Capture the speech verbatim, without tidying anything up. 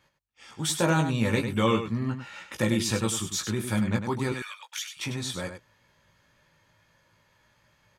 Ustaraný Rick Dalton, který se dosud s Cliffem nepodělil o příčiny své